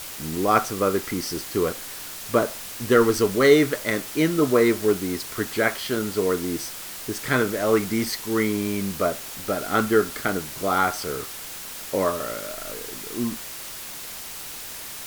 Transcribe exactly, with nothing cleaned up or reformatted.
lots of other pieces to it. But there was a wave, and in the wave were these projections or these this kind of L E D screen, but but under kind of glass or or uh,